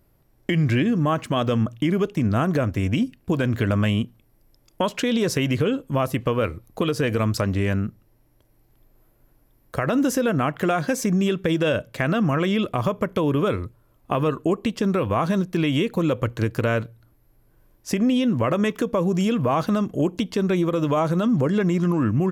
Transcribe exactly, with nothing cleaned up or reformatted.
இன்று மார்ச் மாதம் இருபத்தி நான்காம் தேதி புதன்கிழமை. ஆஸ்திரேலிய செய்திகள் வாசிப்பவர் குலசேகரம் சஞ்சயன். கடந்த சில நாட்களாக சிட்னியில் பெய்த கனமழையில் அகப்பட்ட ஒருவர் அவர் ஓட்டிச் சென்ற வாகனத்திலேயே கொல்லப்பட்டிருக்கிறார். சிட்னியின் வடமேற்கு பகுதியில் வாகனம் ஓட்டிச் சென்ற இவரது வாகனம் வெள்ள நீரினுள் மூழ்கி